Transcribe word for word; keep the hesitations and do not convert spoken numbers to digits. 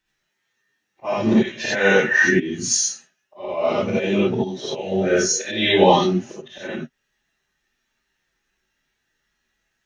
Public territories are available to almost anyone for ten